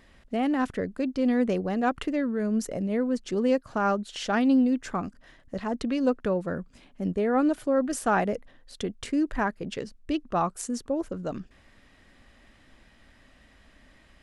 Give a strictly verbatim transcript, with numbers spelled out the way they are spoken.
Then, after a good dinner, they went up to their rooms, and there was Julia Cloud's shining new trunk that had to be looked over, and there on the floor beside it stood two packages, big boxes, both of them.